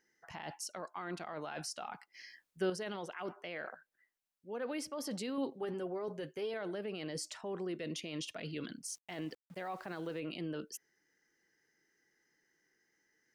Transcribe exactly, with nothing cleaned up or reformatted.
pets or aren't our livestock, those animals out there, what are we supposed to do when the world that they are living in has totally been changed by humans? And they're all kind of living in the